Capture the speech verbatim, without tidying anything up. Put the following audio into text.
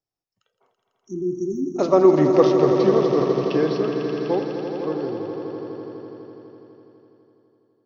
Es van obrir perspectives de riquesa poc prevegudes.